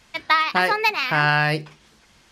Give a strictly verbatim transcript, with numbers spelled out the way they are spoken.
絶対遊んでね。はい。